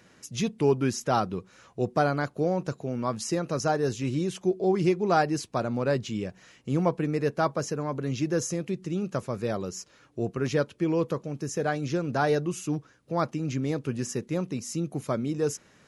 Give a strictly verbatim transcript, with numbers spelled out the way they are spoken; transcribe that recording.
de todo o estado. O Paraná conta com novecentas áreas de risco ou irregulares para moradia. Em uma primeira etapa serão abrangidas cento e trinta favelas. O projeto piloto acontecerá em Jandaia do Sul, com atendimento de setenta e cinco famílias